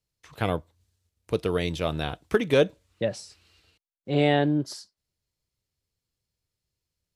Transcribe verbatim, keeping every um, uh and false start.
kind of put the range on that. Pretty good. Yes. And